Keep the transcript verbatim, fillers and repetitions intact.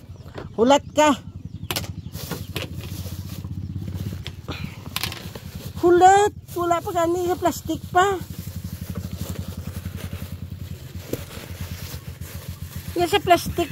Hulat ka. Hulat. Wala pa gani sa plastic pa. Yan sa plastic.